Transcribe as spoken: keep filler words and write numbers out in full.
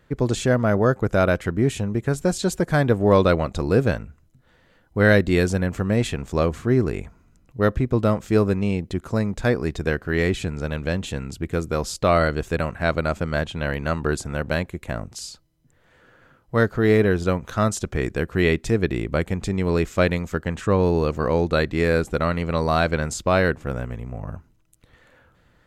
people to share my work without attribution because that's just the kind of world I want to live in, where ideas and information flow freely, where people don't feel the need to cling tightly to their creations and inventions because they'll starve if they don't have enough imaginary numbers in their bank accounts, where creators don't constipate their creativity by continually fighting for control over old ideas that aren't even alive and inspired for them anymore,